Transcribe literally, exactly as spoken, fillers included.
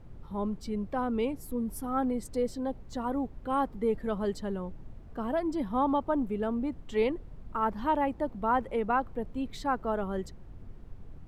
हम चिन्तामे सुनसान स्टेशनक चारू कात देखि रहल छलहुँ, कारण जे हम अपन विलम्बित ट्रेन आधा रातिक बाद अयबाक प्रतीक्षा कऽ रहल छलहुँ।